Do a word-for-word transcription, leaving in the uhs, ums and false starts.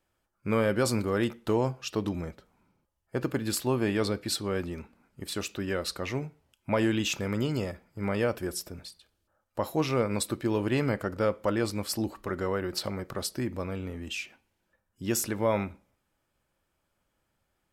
но и обязан говорить то, что думает. Это предисловие я записываю один, и все, что я скажу, мое личное мнение и моя ответственность. Похоже, наступило время, когда полезно вслух проговаривать самые простые и банальные вещи. Если вам